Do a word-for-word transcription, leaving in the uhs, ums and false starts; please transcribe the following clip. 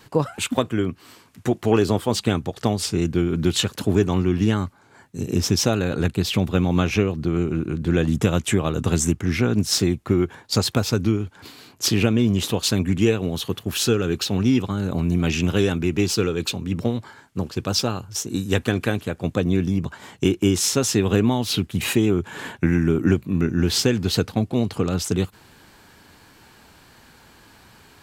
Quoi ? Je crois que le, pour, pour les enfants, ce qui est important, c'est de, de s'y retrouver dans le lien. Et, et c'est ça la, la question vraiment majeure de, de la littérature à l'adresse des plus jeunes, c'est que ça se passe à deux. C'est jamais une histoire singulière où on se retrouve seul avec son livre. Hein. On imaginerait un bébé seul avec son biberon. Donc c'est pas ça. Il y a quelqu'un qui accompagne le livre. Et, et ça, c'est vraiment ce qui fait euh, le, le, le sel de cette rencontre-là. C'est-à-dire